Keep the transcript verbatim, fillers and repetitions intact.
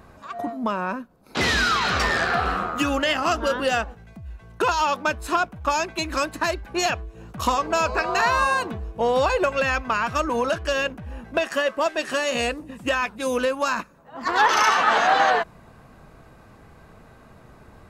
คุณหมาอยู่ในห้องเบื่อๆก็ออกมาช็อปของกินของใช้เพียบของนอกทั้งนั้นโอ้ยโรงแรมหมาเขาหรูเหลือเกินไม่เคยพบไม่เคยเห็นอยากอยู่เลยว่ะ